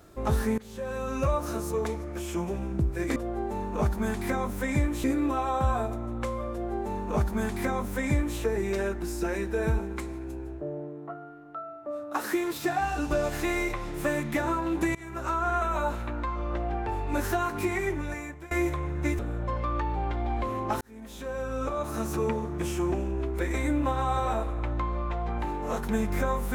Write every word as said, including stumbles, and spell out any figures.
אחים שלא חזרו בשום דרך, רק מקווים שימה, רק מקווים שיהיה בסדר. אחים של בכי וגם דמעה, מחכים לי בי. אחים שלא חזרו בשום פעימה, רק מקווים